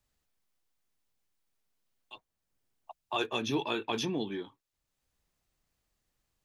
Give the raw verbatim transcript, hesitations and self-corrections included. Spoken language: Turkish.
A- acı a- acı mı oluyor?